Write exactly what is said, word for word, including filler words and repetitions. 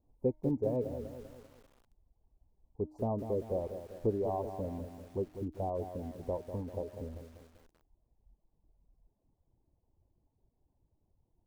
Victim Dragon, which sounds like a pretty awesome late two thousands adult film cartoon.